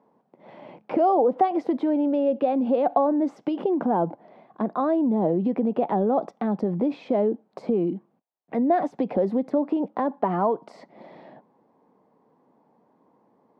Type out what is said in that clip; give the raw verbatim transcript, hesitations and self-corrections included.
Cool. Thanks for joining me again here on the Speaking Club. And I know you're going to get a lot out of this show too. And that's because we're talking about